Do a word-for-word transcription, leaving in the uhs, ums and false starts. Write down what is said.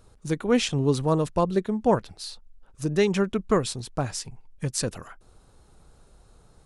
The question was one of public importance, the danger to persons passing, et cetera.